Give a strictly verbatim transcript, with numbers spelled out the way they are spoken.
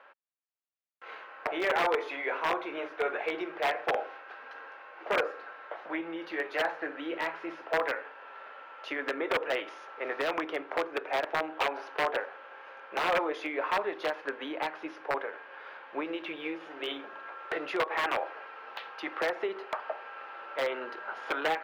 Here I will show you how to install the heating platform. First, we need to adjust the Z-axis supporter to the middle place, and then we can put the platform on the supporter. Now I will show you how to adjust the Z-axis supporter. We need to use the control panel to press it and select